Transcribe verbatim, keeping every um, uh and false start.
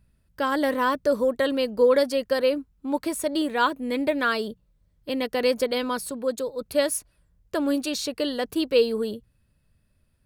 काल्ह राति होटल में गोड़ जे करे मूंखे सॼी राति निंड न आई। इन करे जॾहिं मां सुबुह जो उथियसि, त मुंहिंजी शिकिल लथी पेई हुई।